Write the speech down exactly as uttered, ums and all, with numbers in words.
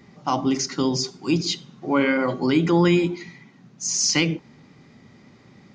public schools which were legally segregated.